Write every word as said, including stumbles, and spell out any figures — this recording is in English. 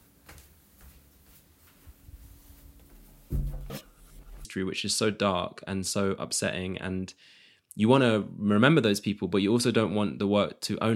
which is so dark and so upsetting, and you want to remember those people, but you also don't want the work to only